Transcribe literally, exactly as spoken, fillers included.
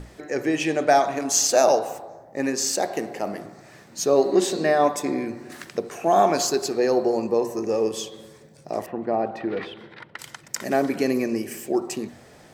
a vision about himself and his second coming. So listen now to the promise that's available in both of those uh, from God to us. And I'm beginning in the fourteenth.